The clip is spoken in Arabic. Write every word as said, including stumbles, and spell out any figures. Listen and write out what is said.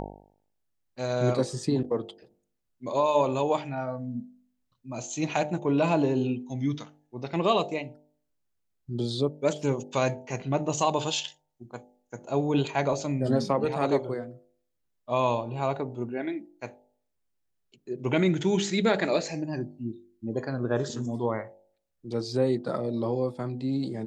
اه. متأسسين برضو. آه، اللي هو احنا مؤسسين حياتنا كلها للكمبيوتر، وده كان غلط يعني. بس بالظبط. فكانت مادة صعبة فشخ، وكانت كانت أول حاجة يعني أصلا ليها صعبتها علاقة عليكم ب... يعني. اه ليها علاقة بالبروجرامينج. كانت بروجرامينج اتنين و تلاتة بقى كانوا أسهل منها بكتير يعني، ده كان الغريب في الموضوع يعني. ده ازاي ده اللي هو فاهم دي يعني؟